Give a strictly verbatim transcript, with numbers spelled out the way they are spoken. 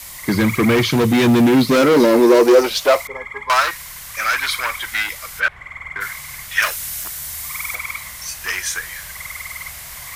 because information will be in the newsletter along with all the other stuff that I provide. And I just want to be a better leader to help stay safe.